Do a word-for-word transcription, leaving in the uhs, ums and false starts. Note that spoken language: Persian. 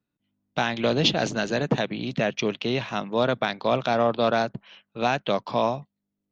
بنگلادش از نظر طبیعی در جلگه هموار بنگال قرار دارد و داکا